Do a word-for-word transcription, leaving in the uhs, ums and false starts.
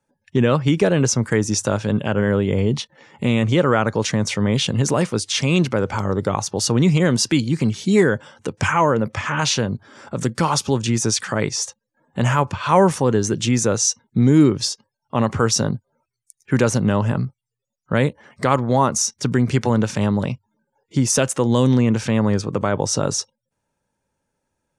You know, he got into some crazy stuff in, at an early age, and he had a radical transformation. His life was changed by the power of the gospel. So when you hear him speak, you can hear the power and the passion of the gospel of Jesus Christ and how powerful it is that Jesus moves on a person who doesn't know him, right? God wants to bring people into family. He sets the lonely into family is what the Bible says.